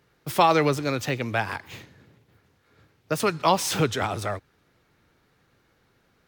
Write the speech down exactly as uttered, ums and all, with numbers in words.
the father wasn't going to take him back. That's what also drives our